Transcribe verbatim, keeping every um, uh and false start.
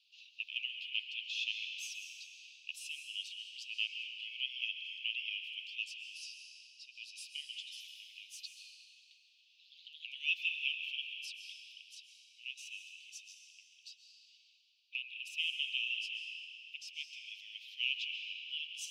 of interconnected shapes and symbols representing the beauty and unity of the cosmos. So there's a spiritual significance to them. And they're often eight feet in circumference and massive pieces of art. And sand mandalas are expectedly very fragile once